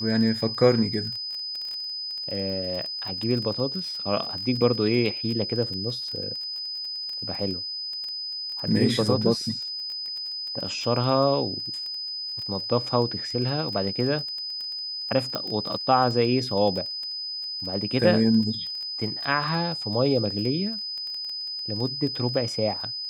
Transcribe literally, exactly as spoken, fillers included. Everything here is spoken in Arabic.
يعني فكرني كده. آه هتجيب البطاطس، ه- هديك برضو ايه حيلة كده في النص، آه، تبقى حلوة. هتجيب ماشي ظبطني. البطاطس، تقشرها و- وتنضفها وتغسلها، وبعد كده عرفت وتقطعها زي ايه صوابع. وبعد كده تمام ماشي. تنقعها في مية مغلية لمدة ربع ساعة.